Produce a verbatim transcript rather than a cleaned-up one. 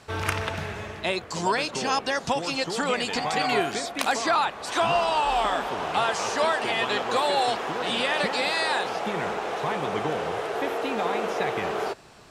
A great job there poking it through, and he continues. A shot. Score! A short-handed goal yet again. Skinner, time of the goal, fifty-nine seconds.